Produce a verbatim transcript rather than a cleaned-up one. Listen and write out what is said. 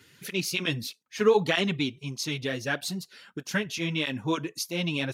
Anthony Simmons should all gain a bit in C J's absence, with Trent Junior and Hood standing out